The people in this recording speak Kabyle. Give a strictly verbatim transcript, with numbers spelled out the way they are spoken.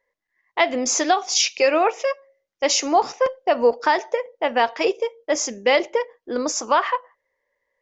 Ad mesleɣ tcekrurt, tacmuxt, tabuqalt, tabaqit, tasebbalt, lmesbeḥ.